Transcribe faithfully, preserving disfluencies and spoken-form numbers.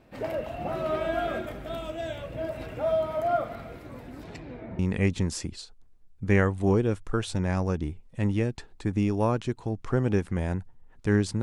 Agencies. They are void of personality, and yet, to the illogical primitive man, there is